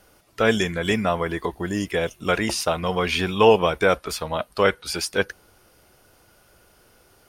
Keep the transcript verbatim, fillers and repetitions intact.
Tallinna linnavolikogu liige Larissa Novožilova teatas oma toetusest et